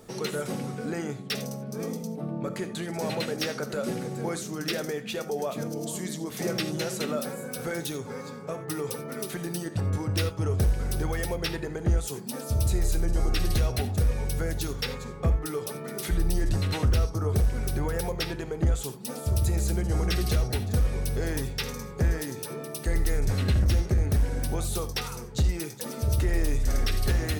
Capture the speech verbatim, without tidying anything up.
Koda, lean. My kid dream more mom and yakata. Boys really a me piabawa. Suzy will fear me yasala. Virgil, Ablo, feeling near the poor debro. The way mom and the meniaso. Tins in the new jabo. Virgil, Ablo, feeling near the poor debro. The way mom and the meniaso. Tins in the new jabo. Hey, hey, gang gang, gang gang. What's up? G K, hey.